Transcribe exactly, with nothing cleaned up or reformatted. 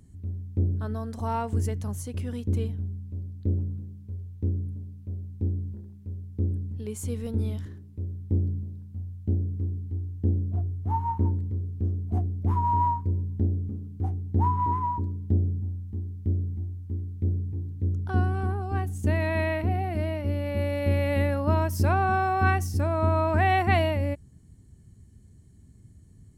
Un endroit où vous êtes en sécurité. Laissez venir.